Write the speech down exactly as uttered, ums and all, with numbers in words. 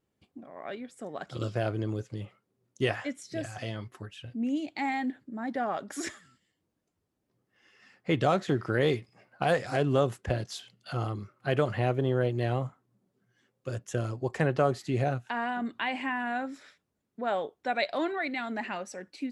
Oh, you're so lucky. I love having him with me. Yeah, it's just yeah, I am fortunate. Me and my dogs. Hey, dogs are great. I, I love pets. Um, I don't have any right now, but uh, what kind of dogs do you have? Um, I have, well, that I own right now in the house are two